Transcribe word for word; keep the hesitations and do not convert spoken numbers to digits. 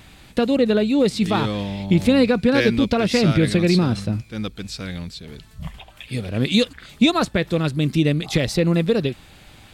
della Juve si fa io il finale di campionato e tutta la Champions che, che è rimasta. Sia, tendo a pensare che non sia vero. Io veramente io, io mi aspetto una smentita, cioè se non è vero de-